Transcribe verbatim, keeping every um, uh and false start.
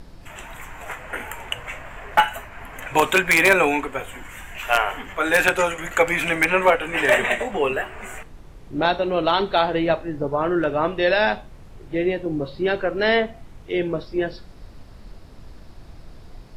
बोतल पी रहे हैं लोगों के पैसे। हाँ। पल्ले से तो कभी इसने मिनरल वाटर नहीं ले। तू बोल रहा है मैं तेन ऐलान कर रही अपनी जबान लगाम दे रहा है जेड़ियां तू मस्तियां करना है ये मस्तियां